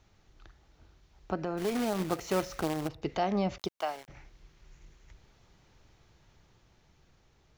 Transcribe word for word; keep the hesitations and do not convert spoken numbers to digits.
подавление боксерского воспитания в китае